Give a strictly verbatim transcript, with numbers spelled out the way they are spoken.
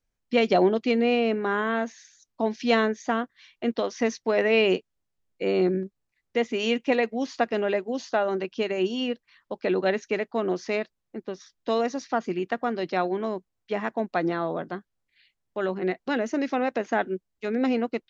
y allá uno tiene más confianza, entonces puede em, decidir qué le gusta, qué no le gusta, dónde quiere ir o qué lugares quiere conocer. Entonces, todo eso se facilita cuando ya uno viaja acompañado, ¿verdad? Por lo general, bueno, esa es mi forma de pensar. Yo me imagino que